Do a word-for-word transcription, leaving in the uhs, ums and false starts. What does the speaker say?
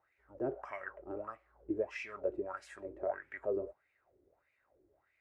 that part I'm not even sure that you know it's feeling tired because of